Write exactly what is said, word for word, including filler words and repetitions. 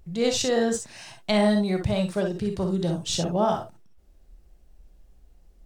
dishes, and you're paying for the people who don't show up.